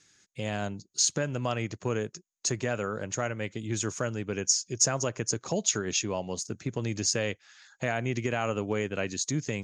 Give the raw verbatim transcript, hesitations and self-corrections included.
and spend the money to put it together and try to make it user friendly. But it's, it sounds like it's a culture issue almost, that people need to say, hey, I need to get out of the way that I just do things